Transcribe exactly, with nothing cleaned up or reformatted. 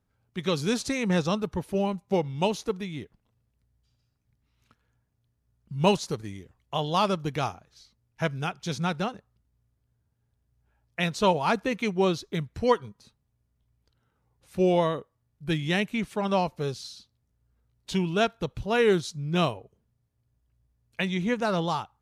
because this team has underperformed for most of the year. Most of the year. A lot of the guys have not just not done it. And so I think it was important for the Yankee front office to let the players know, and you hear that a lot